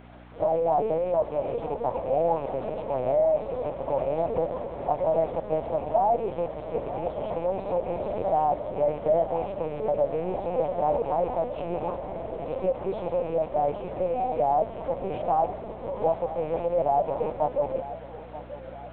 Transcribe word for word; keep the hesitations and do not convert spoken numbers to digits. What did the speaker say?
Aí a lei, alguém grita muito, a gente conhece, sempre comenta. Agora essa personalidade, gente, serviços criam identidade. E a ideia é construir cada vez um mercado mais ativo de serviços ambientais diferenciados, conquistados e a ser remunerados em papel.